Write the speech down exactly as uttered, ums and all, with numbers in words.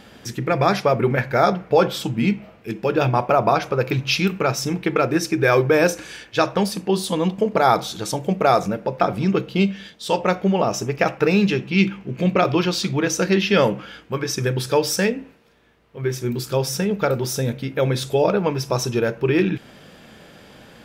Esse aqui para baixo vai abrir o mercado, pode subir, ele pode armar para baixo para dar aquele tiro para cima, porque Bradesco, Ideal e U B S já estão se posicionando comprados, já são comprados, né? Pode estar tá vindo aqui só para acumular. Você vê que a trend aqui, o comprador já segura essa região. Vamos ver se vem buscar o cem. Vamos ver se vem buscar o cem. O cara do cem aqui é uma escória, vamos ver se passa direto por ele.